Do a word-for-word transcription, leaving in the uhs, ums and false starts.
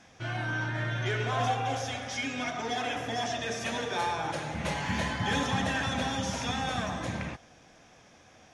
Irmãos, eu estou sentindo uma glória forte desse lugar. Deus vai derramar o sangue.